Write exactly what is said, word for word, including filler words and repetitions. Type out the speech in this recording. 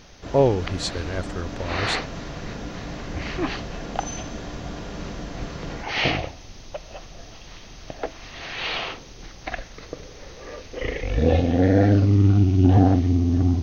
Oh, he said after a pause.